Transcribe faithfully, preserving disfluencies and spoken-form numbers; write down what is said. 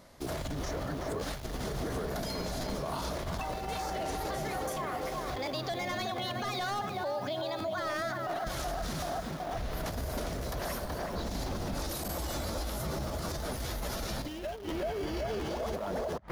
Nandito na naman yung ipal, oh! Puging ina mo ka, ha?